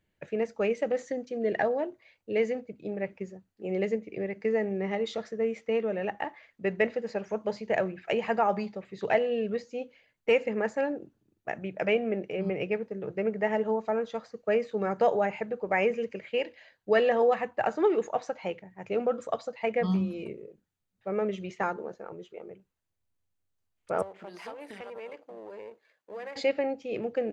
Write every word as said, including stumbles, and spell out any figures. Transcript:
في ناس كويسة، بس أنتِ من الأول لازم تبقي مركّزة، يعني لازم تبقي مركّزة إن هل الشخص ده يستاهل والّا لأ، بتبان في تصرفات بسيطة أوي، في أي حاجة عبيطة، في سؤال بُصّي تافه مثلًا، ب بيبقى باين من من إمم. إجابة اللي قدّامِك ده هل هو فعلًا شخص كويس ومعطاء وهيحبِّك ويبقى عايز لِك الخير، والّا هو حتى أصل هُم بيبقوا في أبسط حاجة، هتلاقيهم برضه في أبسط حاجة إمم. بي فاهمة، مش بيساعدوا مثلًا أو مش بيعملوا. ف فتحاولي بالضبط، ما تخلّي بالِك و وأنا شايفة إن أنتِ ممكن